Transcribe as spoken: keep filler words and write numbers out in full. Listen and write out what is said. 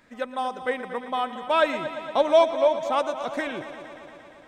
जन्नत बैन ब्रह्मांड युपाई अवलोक लोक सादत अखिल